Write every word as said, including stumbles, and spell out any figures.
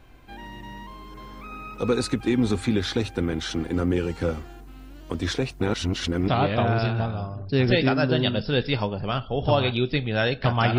Aber es gibt ebenso viele schlechte Menschen in Amerika. Und die schlechten Menschen schneiden. 打一鬥先得啦。即係簡單真人類衰嚟之後嘅係嘛？好開嘅要證明你近埋。